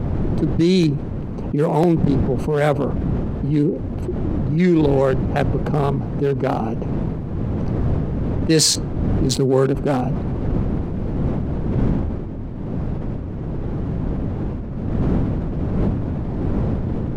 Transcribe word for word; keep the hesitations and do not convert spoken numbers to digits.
to be your own people forever. You, you, Lord, have become their God. This is the word of God.